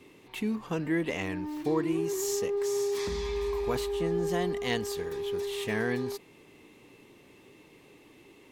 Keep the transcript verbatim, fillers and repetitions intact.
two hundred forty-six. Questions and Answers with Sharon